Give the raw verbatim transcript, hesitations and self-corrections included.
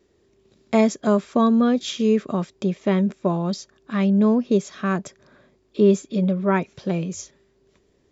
as a former chief of defence force I know his heart is in the right place